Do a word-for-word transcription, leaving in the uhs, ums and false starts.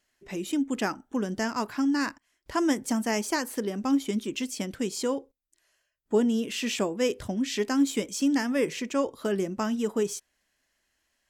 培训部长布伦丹·奥康纳，他们将在下次联邦选举之前退休。伯尼是首位同时当选新南威尔士州和联邦议会。